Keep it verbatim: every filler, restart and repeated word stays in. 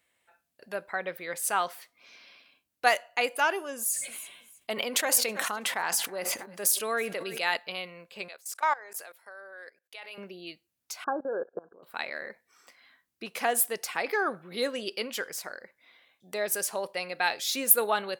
the part of yourself. But I thought it was an interesting contrast with the story that we get in King of Scars of her getting the tiger amplifier, because the tiger really injures her. There's this whole thing about she's the one with